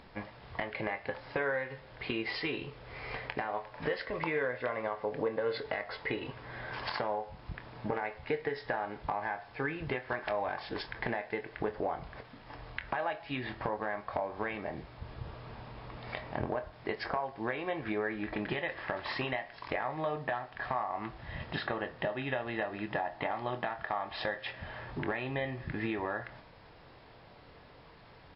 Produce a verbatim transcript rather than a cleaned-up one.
and connect a third P C. Now, this computer is running off of Windows X P, so when I get this done, I'll have three different O Ss connected with one. I like to use a program called Raymond. And what it's called Raymond Viewer. You can get it from C net download dot com. Just go to w w w dot download dot com, search Raymond Viewer,